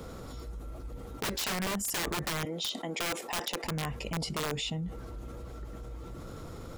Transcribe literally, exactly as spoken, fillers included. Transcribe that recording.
Riciana sought revenge and drove Patricomac into the ocean.